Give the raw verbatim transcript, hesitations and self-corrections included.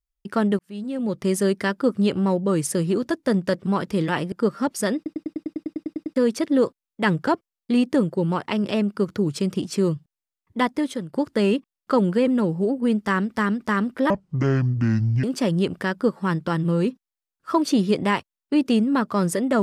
còn được ví như một thế giới cá cược nhiệm màu bởi sở hữu tất tần tật mọi thể loại cược hấp dẫn. Chơi chất lượng, đẳng cấp, lý tưởng của mọi anh em cược thủ trên thị trường. Đạt tiêu chuẩn quốc tế, cổng game nổ hũ Win tám tám tám Club đem đến những trải nghiệm cá cược hoàn toàn mới. Không chỉ hiện đại, uy tín mà còn dẫn đầu